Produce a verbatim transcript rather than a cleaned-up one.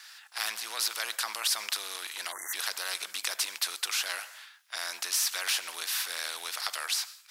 And it was very cumbersome to, you know, if you had like a bigger team to, to share uh, this version with, uh, with others.